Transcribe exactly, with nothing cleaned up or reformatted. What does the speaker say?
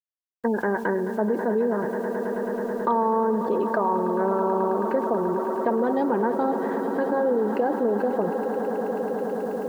À, à, à, tao biết, tao biết rồi. Ờ, chỉ còn, ờ, cái phần trong đó nếu mà nó có nó có liên kết luôn cái phần